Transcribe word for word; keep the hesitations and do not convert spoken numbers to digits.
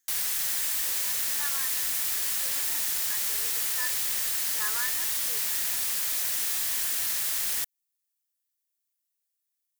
La Habana, Cuba.